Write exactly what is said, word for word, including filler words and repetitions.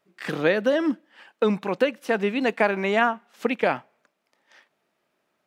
credem în protecția divină care ne ia frica.